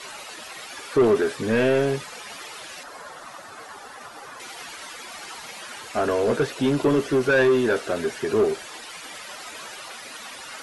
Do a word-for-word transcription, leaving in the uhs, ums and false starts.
そうですね。あの、私銀行の駐在だったんですけど、